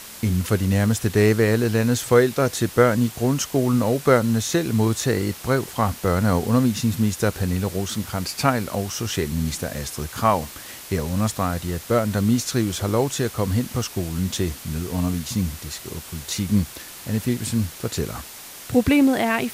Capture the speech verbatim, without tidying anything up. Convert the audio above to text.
Inden for de nærmeste dage vil alle landets forældre til børn i grundskolen og børnene selv modtage et brev fra børne- og undervisningsminister Pernille Rosenkrantz-Theil og socialminister Astrid Krag. Her understreger de, at børn, der mistrives, har lov til at komme hen på skolen til nødundervisning. Det skriver Politiken. Anne Philipsen fortæller. Problemet er